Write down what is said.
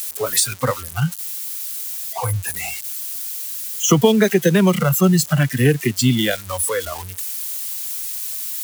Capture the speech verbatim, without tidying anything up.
¿Cuál es el problema? Cuénteme. Suponga que tenemos razones para creer que Gillian no fue la única.